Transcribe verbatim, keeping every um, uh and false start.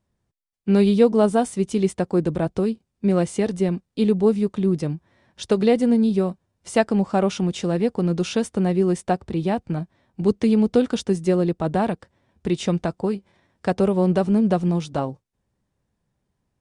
Но ее глаза светились такой добротой, милосердием и любовью к людям, что, глядя на нее, всякому хорошему человеку на душе становилось так приятно, будто ему только что сделали подарок, причем такой, которого он давным-давно ждал.